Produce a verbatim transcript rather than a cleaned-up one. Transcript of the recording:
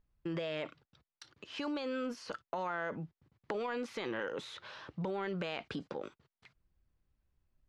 that humans are born sinners, born bad people.